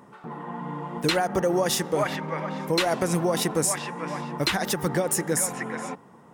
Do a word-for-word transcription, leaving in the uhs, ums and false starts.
The rapper, the worshipper, for rappers and worshippers, a patch of forgot seekers.